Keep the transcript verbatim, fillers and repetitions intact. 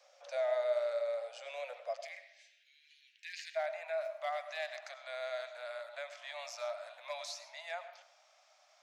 تاع جنون البقي. دخل علينا بعد ذلك الانفلونزا الموسمية